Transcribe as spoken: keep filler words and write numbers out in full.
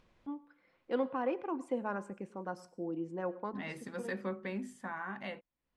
Eu não parei para observar nessa questão das cores, né? O quanto que É, isso se você influencia. for pensar, é.